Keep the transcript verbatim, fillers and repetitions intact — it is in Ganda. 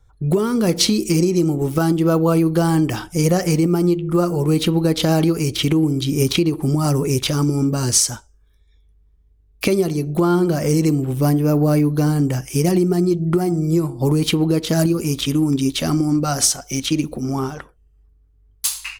Ggwanga ki eriri mu buvanjuba bwa Uganda era erimanyiddwa olw'ekibuga kyalyo ekirungi ekiri ku mwalo ekya Mombasa? Kenya ly'eggwanga eriri mu buvanjuba bwa Uganda era limanyiddwa nnyo olw'ekibuga kyalyo ekirungi ekya Mombasa ekiri ku mwalo.